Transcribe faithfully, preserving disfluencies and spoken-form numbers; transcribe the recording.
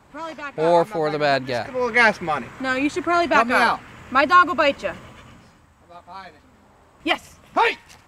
Probably back out. Or for the bad guy. Just a little gas money. No, you should probably back out. out. My dog will bite you. How about behind it? Yes. Hey!